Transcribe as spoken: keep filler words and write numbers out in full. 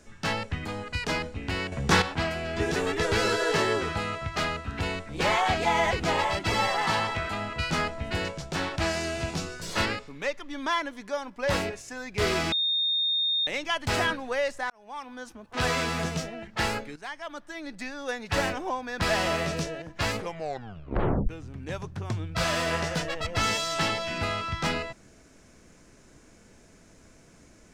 Make up your mind if you're gonna play a silly game. I ain't got the time to waste, I don't wanna miss my plane. Cause I got my thing to do and you're trying to hold me back. Come on, cause I'm never coming back.